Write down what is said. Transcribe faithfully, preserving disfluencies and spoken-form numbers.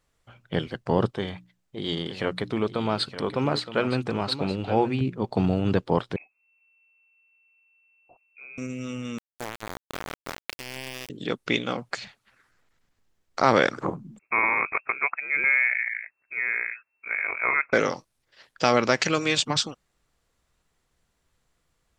el deporte, y creo que tú lo tomas, tú lo tomas realmente más como un hobby o como un deporte. Mm, yo opino que, a ver, pero la verdad que lo mío es más un,